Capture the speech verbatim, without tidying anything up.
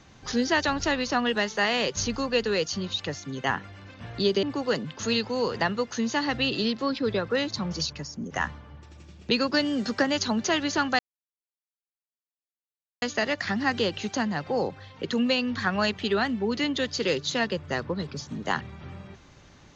군사정찰위성을 발사해 지구 궤도에 진입시켰습니다. 이에 대해 한국은 구일구 남북 군사합의 일부 효력을 정지시켰습니다. 미국은 북한의 정찰위성 발사를 강하게 규탄하고 동맹 방어에 필요한 모든 조치를 취하겠다고 밝혔습니다.